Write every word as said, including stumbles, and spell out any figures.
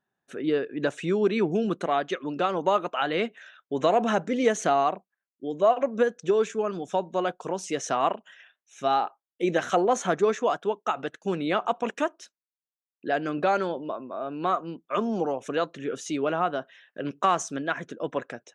ف ي لفيوري وهو متراجع وانجانو ضاغط عليه وضربها باليسار، وضربة جوشوا المفضلة كروس يسار، فإذا خلصها جوشوا أتوقع بتكون يا أبر كات، لأنه انجانو ما, ما عمره في رياضة اليو اف سي ولا هذا انقاس من ناحية الأوبر كات،